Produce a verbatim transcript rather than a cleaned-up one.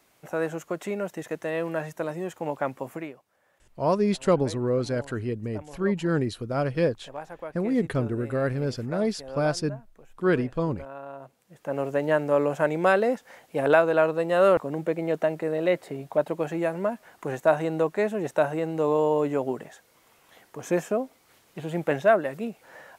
de esos cochinos tienes que tener unas instalaciones como campo frío. All these troubles arose after he had made three journeys without a hitch, and we had come to regard him as a nice, placid, gritty pony. Están ordeñando a los animales y al lado del ordeñador, con un pequeño tanque de leche y cuatro cosillas más, pues está haciendo quesos y está haciendo yogures. Pues eso, eso es impensable aquí.